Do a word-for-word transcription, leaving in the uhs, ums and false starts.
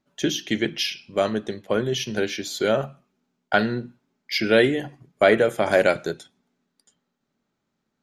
Tyszkiewicz war mit dem polnischen Regisseur Andrzej Wajda verheiratet.